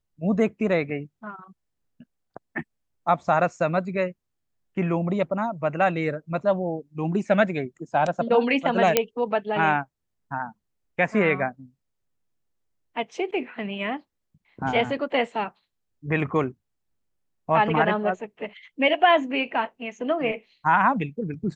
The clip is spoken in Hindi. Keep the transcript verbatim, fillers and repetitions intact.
मुंह देखती रह गई। हाँ। अब सारस समझ गए कि लोमड़ी अपना बदला ले रहा, मतलब वो लोमड़ी समझ गई कि सारस अपना लोमड़ी समझ बदला। गई कि वो बदला ले। हाँ। हाँ। कैसी है ये हाँ, कहानी? अच्छी थी कहानी यार। हाँ। जैसे को तैसा। बिल्कुल। और कहानी का तुम्हारे नाम रख पास? सकते हैं। मेरे पास भी एक कहानी है, सुनोगे? हाँ हाँ, बिल्कुल बिल्कुल।